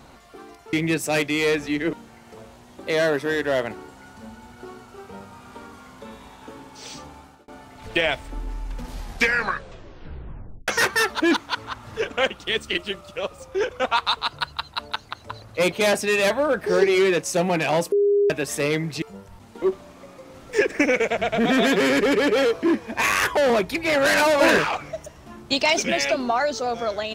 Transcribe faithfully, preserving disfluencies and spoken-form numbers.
Genius idea as you. Hey Irish, where are you driving? Death. Damn it! I can't get your kills. Hey Cass, did it ever occur to you that someone else had the same G? Ow! I keep getting ran over! You guys missed a Mars over lane.